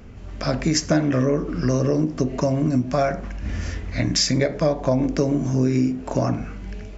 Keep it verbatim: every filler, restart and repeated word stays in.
Pakistan Lorong Tukang Empat and Singapore Kwangtung Hui Kuan.